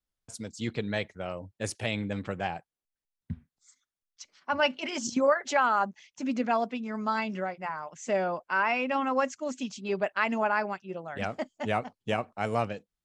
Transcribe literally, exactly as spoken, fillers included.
investments you can make, though, is paying them for that. I'm like, it is your job to be developing your mind right now. So I don't know what school's teaching you, but I know what I want you to learn. Yep, yep, yep. I love it.